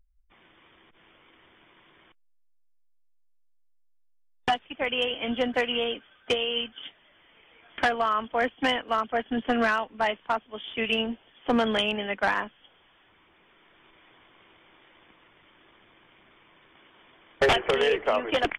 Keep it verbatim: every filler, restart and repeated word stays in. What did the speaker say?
Rescue thirty-eight, Engine thirty-eight, stage for law enforcement. Law enforcement's en route. Advise possible shooting. Someone laying in the grass. Engine thirty-eight, copy.